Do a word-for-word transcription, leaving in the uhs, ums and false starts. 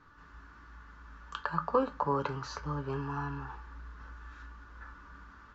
какой корень в слове мама